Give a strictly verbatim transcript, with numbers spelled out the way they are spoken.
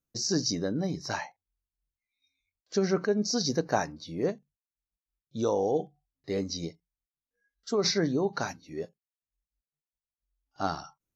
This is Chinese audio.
自己的内在，就是跟自己的感觉有连接，做事有感觉啊，